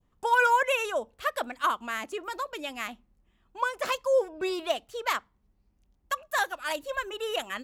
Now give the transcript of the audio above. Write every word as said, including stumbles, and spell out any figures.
กูรู้ดีอยู่ถ้าเกิดมันออกมาชีวิตมันต้องเป็นยังไงมึงจะให้กูมีเด็กที่แบบต้องเจอกับอะไรที่มันไม่ดีอย่างนั้น